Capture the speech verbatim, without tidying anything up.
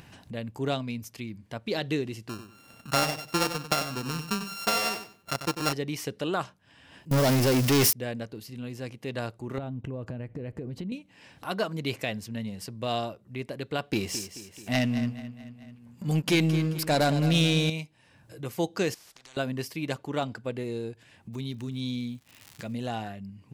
dan kurang mainstream. Tapi ada di situ. Dan itulah tentang The Meaningful Fight, apa telah jadi setelah Nur Haniza Idris dan Datuk Siti Nurhaliza kita dah kurang keluarkan rekod-rekod macam ni. Agak menyedihkan sebenarnya sebab dia tak ada pelapis. And mungkin sekarang ni the focus dalam industri dah kurang kepada bunyi-bunyi gamelan,